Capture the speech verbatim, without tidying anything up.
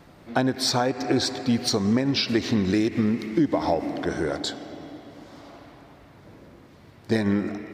eine Zeit ist, die zum menschlichen Leben überhaupt gehört. Denn